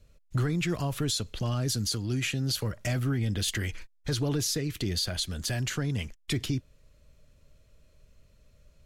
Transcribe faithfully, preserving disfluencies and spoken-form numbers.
Grainger offers supplies and solutions for every industry, as well as safety assessments and training to keep